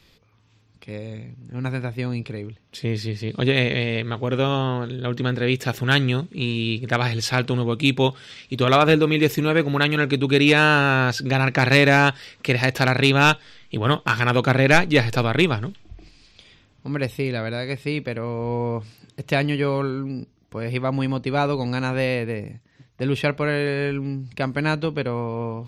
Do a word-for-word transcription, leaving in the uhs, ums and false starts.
que es una sensación increíble. Sí, sí, sí. Oye, eh, me acuerdo en la última entrevista hace un año y dabas el salto a un nuevo equipo y tú hablabas del dos mil diecinueve como un año en el que tú querías ganar carreras, querías estar arriba y bueno, has ganado carreras y has estado arriba, ¿no? Hombre, sí, la verdad que sí, pero este año yo pues iba muy motivado, con ganas de, de, de luchar por el campeonato, pero